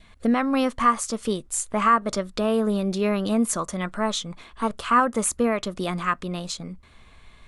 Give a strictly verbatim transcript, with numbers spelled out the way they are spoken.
The memory of past defeats, the habit of daily enduring insult and oppression, had cowed the spirit of the unhappy nation.